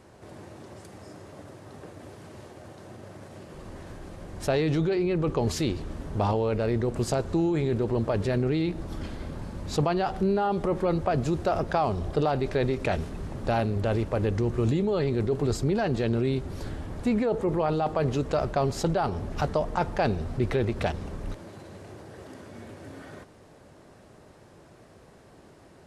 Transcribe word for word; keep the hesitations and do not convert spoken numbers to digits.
Saya juga ingin berkongsi bahawa dari dua puluh satu hingga dua puluh empat Januari, sebanyak enam perpuluhan empat juta akaun telah dikreditkan, dan daripada dua puluh lima hingga dua puluh sembilan Januari, tiga perpuluhan lapan juta akaun sedang atau akan dikreditkan.